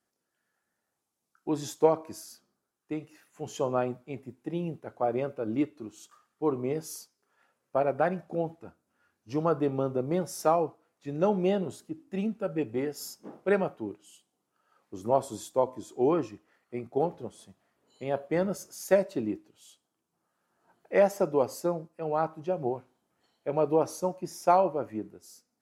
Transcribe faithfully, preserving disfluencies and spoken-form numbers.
Os estoques têm que funcionar entre trinta a quarenta litros por mês para darem conta de uma demanda mensal de não menos que trinta bebês prematuros. Os nossos estoques hoje encontram-se em apenas sete litros. Essa doação é um ato de amor, é uma doação que salva vidas.